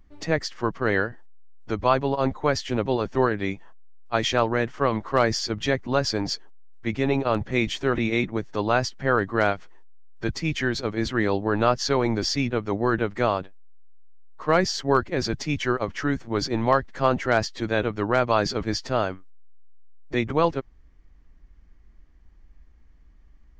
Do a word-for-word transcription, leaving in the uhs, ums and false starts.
Text for prayer, the Bible Unquestionable Authority. I shall read from Christ's Subject Lessons, beginning on page thirty-eight with the last paragraph. The teachers of Israel were not sowing the seed of the Word of God. Christ's work as a teacher of truth was in marked contrast to that of the rabbis of his time. They dwelt